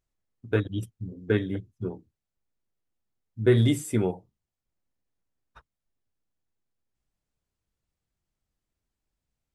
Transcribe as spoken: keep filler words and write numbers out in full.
Bellissimo, bellissimo, bellissimo.